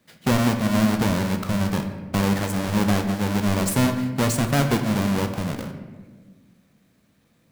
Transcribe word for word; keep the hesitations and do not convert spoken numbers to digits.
یا مهمانی دائمی کانادا برای هزینه‌های برگزاری مراسم یا سفر به ایران یا کانادا.